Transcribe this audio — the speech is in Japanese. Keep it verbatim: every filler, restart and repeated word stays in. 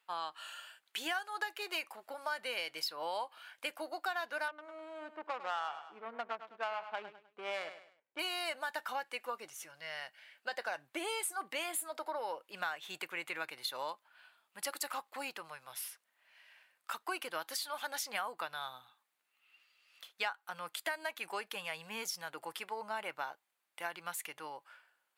あ、ピアノだけでここまででしょ。でここからドラムとかがいろんな楽器が入ってでまた変わっていくわけですよね。まあ、だからベースのベースのところを今弾いてくれてるわけでしょ。むちゃくちゃかっこいいと思います。かっこいいけど私の話に合うかな。いや、あの忌憚なきご意見やイメージなどご希望があればってありますけど、